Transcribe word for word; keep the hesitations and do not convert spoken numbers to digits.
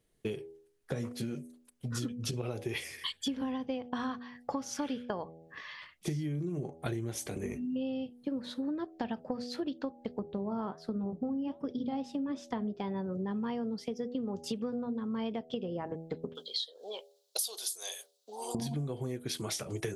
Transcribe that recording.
で、外注、自、自腹でっ自腹で、あ、こっそりと。ていうのもありましたね。えー、でもそうなったらこっそりとってことは、その翻訳依頼しましたみたいなの名前を載せずにも自分の名前だけでやるってことですよね。そうですね。自分が翻訳しましたみたい